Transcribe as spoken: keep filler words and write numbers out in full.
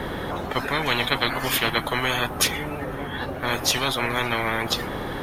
Papa abonye ko akagufira gakomeye ati nta kibazo mwana wanjye